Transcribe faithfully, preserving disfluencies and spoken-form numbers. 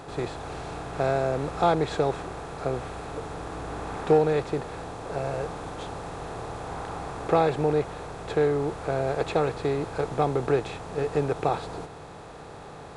Um, I myself have donated uh, prize money to uh, a charity at Bamber Bridge in the past.